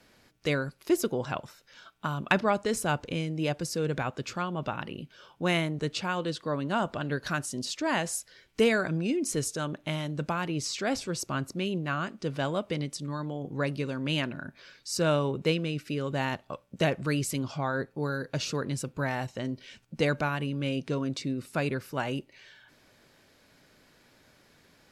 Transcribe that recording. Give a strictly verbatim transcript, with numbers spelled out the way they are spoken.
their physical health. Um, I brought this up in the episode about the trauma body. When the child is growing up under constant stress, their immune system and the body's stress response may not develop in its normal, regular manner. So they may feel that, that racing heart or a shortness of breath, and their body may go into fight or flight.